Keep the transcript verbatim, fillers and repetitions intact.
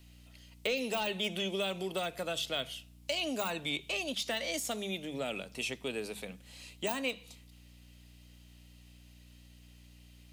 En galbi duygular burada arkadaşlar. En galbi, en içten, en samimi duygularla. Teşekkür ederiz efendim. Yani